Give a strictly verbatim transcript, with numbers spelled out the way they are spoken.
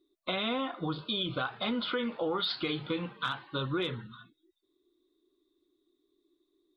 Air was either entering or escaping at the rim.